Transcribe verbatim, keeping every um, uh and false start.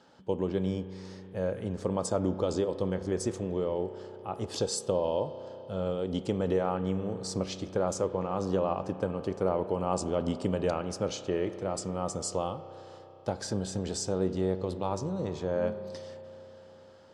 podložený informace a důkazy o tom, jak věci fungují, a i přesto díky mediálnímu smršti, která se okolo nás dělá, a ty temnotě, která okolo nás byla díky mediální smršti, která se na nás nesla, tak si myslím, že se lidi jako zbláznili, že